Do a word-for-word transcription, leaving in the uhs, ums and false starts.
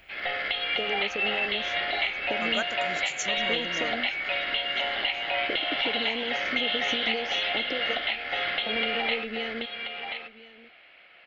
Dönemez hermanos. Agata, con los chichones, hermanos, quiero decirles a toda la comunidad boliviana